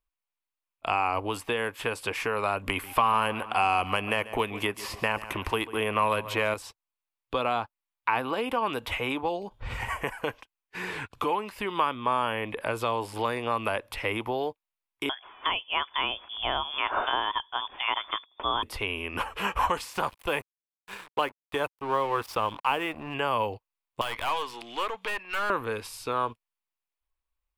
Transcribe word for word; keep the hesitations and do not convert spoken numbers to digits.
Uh, was there just to assure that I'd be fine, uh, my neck wouldn't get snapped completely and all that jazz. But uh, I laid on the table, and going through my mind as I was laying on that table, it or something, like death row or something. I didn't know. Like, I was a little bit nervous, um,